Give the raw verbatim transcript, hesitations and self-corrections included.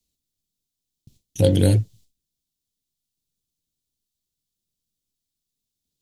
Instagram.